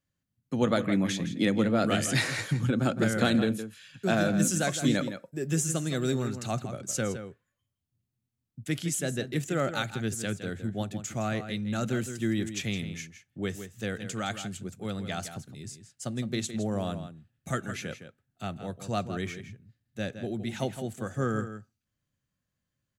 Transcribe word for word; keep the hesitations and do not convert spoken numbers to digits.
But what about what greenwashing? greenwashing? You know, what about right, this? Right. What about this right, kind, kind of? Um, this is actually, you know, this is something I really wanted to talk about. So, Vicky said that if there are activists out there who want to try another theory of change with their interactions with oil and gas companies, something based more on partnership um, or collaboration, that what would be helpful for her